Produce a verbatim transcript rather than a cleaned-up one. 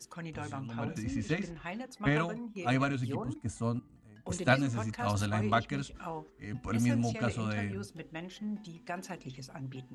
número dieciséis, pero hay varios equipos que son que están necesitados de linebackers, eh, por el mismo caso de